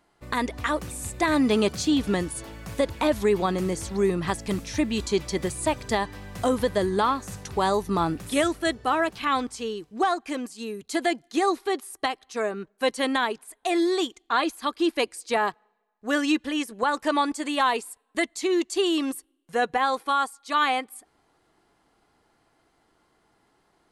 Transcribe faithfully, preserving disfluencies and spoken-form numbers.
and outstanding achievements that everyone in this room has contributed to the sector over the last twelve months. Guildford Borough County welcomes you to the Guildford Spectrum for tonight's elite ice hockey fixture. Will you please welcome onto the ice the two teams, the Belfast Giants